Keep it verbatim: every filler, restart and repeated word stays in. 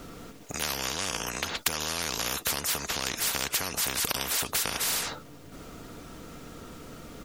Now alone, Delilah contemplates her chances of success.